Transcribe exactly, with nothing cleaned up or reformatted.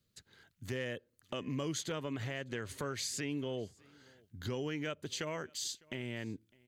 that uh, most of them had their first single going up the charts, and